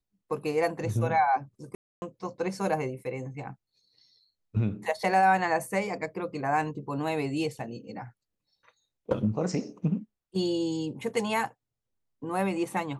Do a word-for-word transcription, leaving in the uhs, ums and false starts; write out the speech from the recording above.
porque eran tres Ujú, horas, dos, tres horas de diferencia. O ujú. sea, ya la daban a las seis, acá creo que la dan tipo nueve, diez ali- era. A lo mejor sí. Ujú. Y yo tenía nueve, diez años